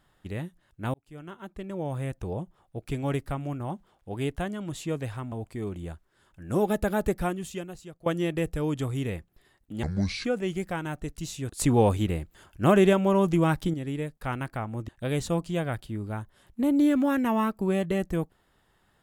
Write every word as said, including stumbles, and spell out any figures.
na ũkĩona atĩ nĩ wohetwo ũkĩng'orĩka mũno ũgĩta nyamũ ciothe hamwe ũkĩũria no gatagatĩ kanyu ciana ciakwa nyendete ũnjohire nyamũ ciothe igĩkana atĩ ticio ciwohire no rĩrĩa mũrũthi wakinyĩrĩire kana ka mũthia gagĩcokia gakiuga nĩ niĩ mwana waku wendete